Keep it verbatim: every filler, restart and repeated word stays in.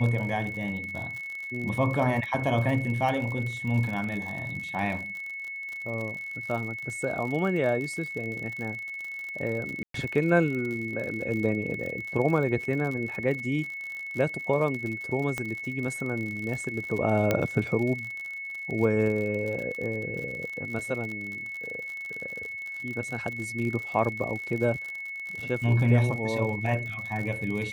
صوتي رجع لي تاني، مم. فبفكر يعني حتى لو كانت تنفع لي ما كنتش ممكن اعملها، يعني مش عارف. اه فاهمك. بس عموما يا يوسف يعني احنا آه، مشاكلنا ال- ال- ال- يعني ال- التروما اللي جات لنا من الحاجات دي لا تقارن بالتروماز اللي بتيجي مثلا من الناس اللي بتبقى في الحروب، و آه، مثلا آه، في مثلا حد زميله في حرب او كده شافه ممكن قدامه يحصل هو. تشوهات او حاجة في الوش